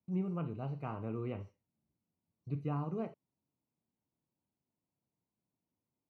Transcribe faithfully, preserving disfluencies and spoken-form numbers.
นี่มันวันหยุดราชการนะรู้ยังหยุดยาวด้วย